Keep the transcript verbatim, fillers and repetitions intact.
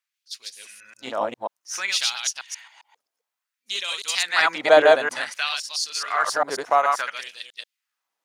with, you know, slingshots. You know, ten might be better than ten thousand. So there are some good products out there that